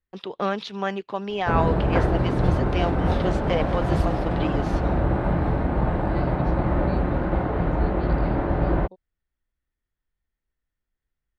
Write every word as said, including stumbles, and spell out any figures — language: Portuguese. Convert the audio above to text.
Tanto antimanicomial, eu queria saber se você tem alguma pos eh, posição sobre isso. É, eu acho que, inclusive, é um pouco